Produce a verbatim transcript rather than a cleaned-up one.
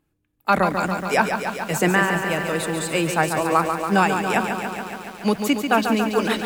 arroganttia ja se määrätietoisuus ei saisi olla naivia. Mutta sitten taas niin kun